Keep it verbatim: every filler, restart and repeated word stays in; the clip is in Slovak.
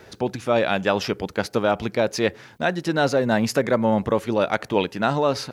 Spotify a ďalšie podcastové aplikácie. Nájdete nás aj na Instagramovom profile Aktuality na hlas